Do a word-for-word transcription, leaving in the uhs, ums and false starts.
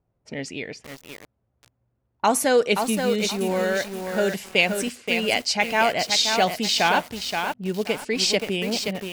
listeners' ears. ears. Also, if also, you use if your, use your code FANCYFREE at checkout at Shelfie Shop, Shop, you will get free, you shipping, will get free shipping